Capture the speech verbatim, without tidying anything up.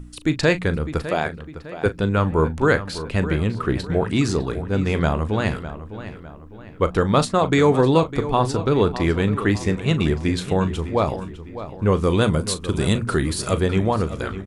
be taken of the fact that the number of bricks can be increased more easily than the amount of land. But there must not be overlooked the possibility of increase in any of these forms of wealth, nor the limits to the increase of any one of them.